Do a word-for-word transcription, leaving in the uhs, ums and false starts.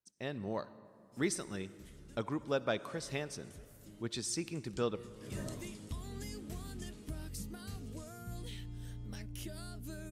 and more. Recently, a group led by Chris Hansen, which is seeking to build a You're the only one that rocks my world, my cover